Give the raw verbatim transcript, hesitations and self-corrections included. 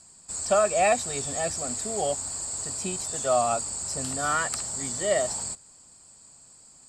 Tug actually is an excellent tool to teach the dog to not resist